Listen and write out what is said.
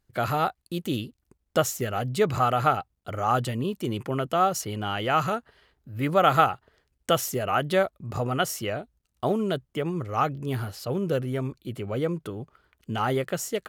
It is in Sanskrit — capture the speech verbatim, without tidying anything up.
कः इति तस्य राज्यभारः राजनीतिनिपुणता सेनायाः विवरः तस्य राजभवनस्य औन्नत्यं राज्ञः सौन्दर्यम् इति वयं तु नायकस्य